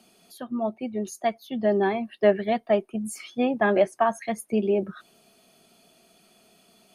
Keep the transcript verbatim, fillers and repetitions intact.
surmontée d'une statue de nymphe devrait être édifiée dans l'espace resté libre.